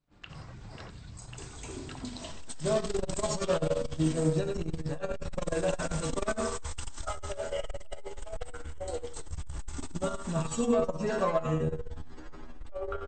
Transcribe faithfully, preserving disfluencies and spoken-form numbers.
بعد ما انفصل بزوجته من أبي قال لها أن تطالب محسوبة تطليقة واحدة.